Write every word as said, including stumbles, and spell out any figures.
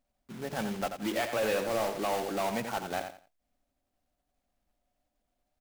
ไม่ทันแบบรีแอคอะไรเลยเพราะเราเราเราไม่ทันแล้ว